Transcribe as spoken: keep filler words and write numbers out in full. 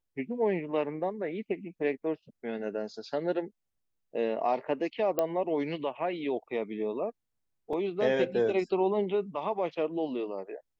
hücum oyuncularından da iyi teknik direktör çıkmıyor nedense. Sanırım e, arkadaki adamlar oyunu daha iyi okuyabiliyorlar. O yüzden Evet, teknik evet. direktör olunca daha başarılı oluyorlar ya.